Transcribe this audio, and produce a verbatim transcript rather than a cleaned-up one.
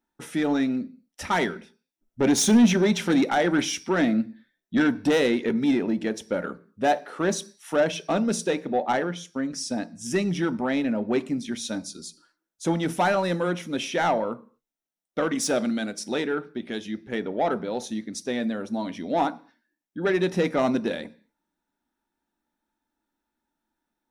feeling tired. But as soon as you reach for the Irish Spring, your day immediately gets better. That crisp, fresh, unmistakable Irish Spring scent zings your brain and awakens your senses. So when you finally emerge from the shower thirty-seven minutes later, because you pay the water bill so you can stay in there as long as you want, you're ready to take on the day.